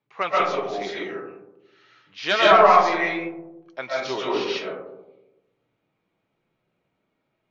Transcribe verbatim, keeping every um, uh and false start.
principles here: generosity and stewardship.